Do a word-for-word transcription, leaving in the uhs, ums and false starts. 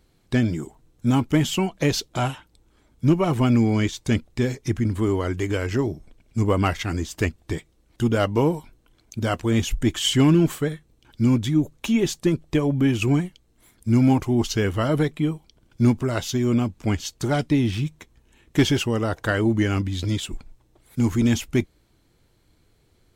ten yo. Dans Pinson S A, nous pas vendre un extincteur et puis nous voyons le dégager. Nous pas marcher en extincteur. Tout d'abord, d'après inspection nous fait, nous disons qui extincteur au besoin, nous montrons au serveur avec eux, nous placer dans un point stratégique, que ce soit la caille ou bien en business. Nous finissons inspecter